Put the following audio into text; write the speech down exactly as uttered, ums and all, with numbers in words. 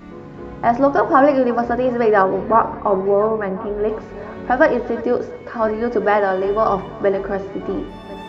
As local public universities make their mark on world ranking leagues, private institutes continue to bear the label of mediocrity.